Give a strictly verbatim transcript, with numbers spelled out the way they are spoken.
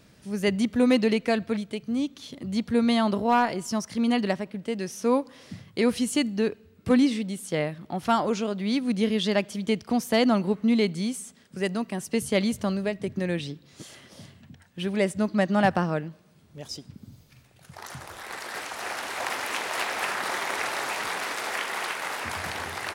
Vous êtes diplômé de l'école polytechnique, diplômé en droit et sciences criminelles de la faculté de Sceaux et officier de police judiciaire. Enfin, aujourd'hui, vous dirigez l'activité de conseil dans le groupe Nuledis. Vous êtes donc un spécialiste en nouvelles technologies. Je vous laisse donc maintenant la parole. Merci.